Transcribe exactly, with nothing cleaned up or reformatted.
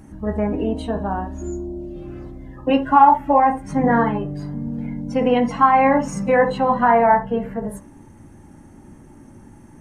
within each of us. We call forth tonight to the entire spiritual hierarchy for this